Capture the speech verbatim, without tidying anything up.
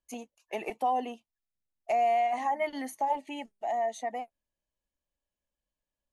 الإيطالي. آه، هل الستايل فيه يبقى شباب